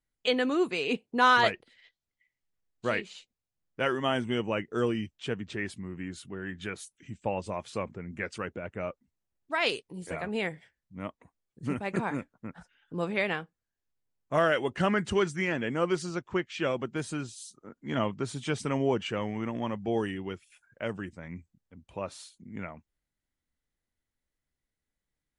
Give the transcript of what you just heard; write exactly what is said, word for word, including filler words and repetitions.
in a movie, not right. right. That reminds me of like early Chevy Chase movies where he just he falls off something and gets right back up. Right. He's yeah. like, I'm here. No. By car. I'm over here now. All right, we're coming towards the end. I know this is a quick show, but this is, you know, this is just an award show, and we don't want to bore you with everything. And plus, you know,